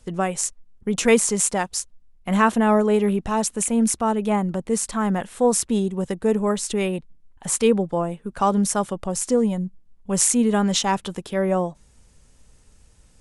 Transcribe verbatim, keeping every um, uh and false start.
advice, retraced his steps, and half an hour later he passed the same spot again, but this time at full speed with a good horse to aid. A stable boy, who called himself a postilion, was seated on the shaft of the carriole.